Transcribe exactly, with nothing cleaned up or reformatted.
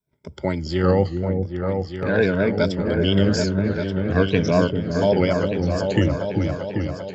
The point zero, point zero, zero, zero. That's what the mean is. Hurricanes are all the way up to two, all the way up to two.